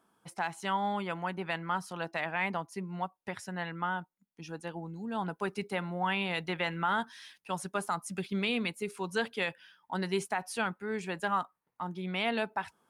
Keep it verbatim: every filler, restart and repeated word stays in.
il y a moins d'événements sur le terrain. Donc, tu sais, moi, personnellement, je veux dire au nous, là, on n'a pas été témoin d'événements, puis on ne s'est pas senti brimé, mais tu sais, il faut dire qu'on a des statuts un peu, je veux dire, en, en guillemets, là, par,